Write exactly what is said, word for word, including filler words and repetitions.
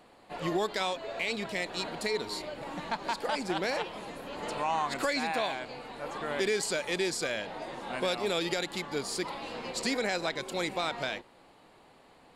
You work out and you can't eat potatoes. It's crazy, man. It's wrong. It's, it's crazy sad. talk. That's great. It is sad. It is sad. I but know. you know, you got to keep the six. Steven has like a twenty-five pack.